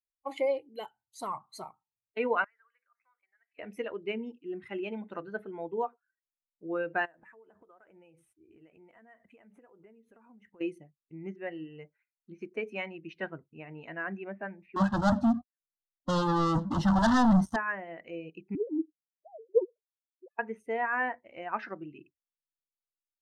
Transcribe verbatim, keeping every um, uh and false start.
معرفش إيه، لأ صعب، صعب. أيوه، أنا عايزة أقول لِك أصلًا إن أنا في أمثلة قدّامي اللي مخلّياني مترددة في الموضوع، وب باحاول آخُد آراء الناس، لإن أنا في أمثلة قدّامي بصراحة مش كويسة بالنسبة ل لستات يعني بيشتغلوا، يعني أنا عندي مثلًا في واحدة جارتي آآ شغلها من الساعة آآ اتنين لحد الساعة آآ عشرة بالليل.